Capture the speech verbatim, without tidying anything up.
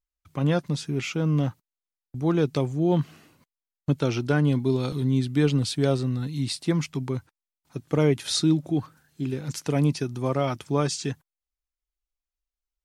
понятно совершенно. Более того, это ожидание было неизбежно связано и с тем, чтобы отправить в ссылку или отстранить от двора, от власти